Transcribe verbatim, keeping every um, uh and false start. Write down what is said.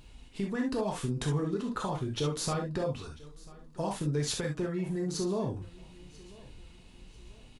He went often to her little cottage outside Dublin. Often they spent their evenings alone.